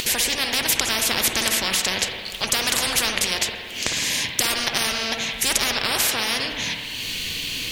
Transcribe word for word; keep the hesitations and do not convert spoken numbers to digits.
die verschiedenen Lebensbereiche als Bälle vorstellt und damit rumjongliert, dann ähm, wird einem auffallen,